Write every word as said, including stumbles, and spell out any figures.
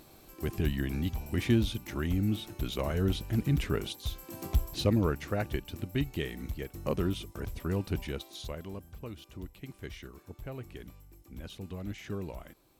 with their unique wishes, dreams, desires, and interests. Some are attracted to the big game, yet others are thrilled to just sidle up close to a kingfisher or pelican nestled on a shoreline.